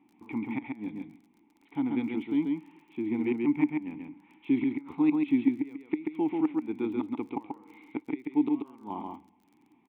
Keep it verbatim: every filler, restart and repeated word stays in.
companion. It's kind of interesting. She's going to be a companion. She's going to cling. She's going to be a faithful friend that does not depart. A faithful daughter-in-law.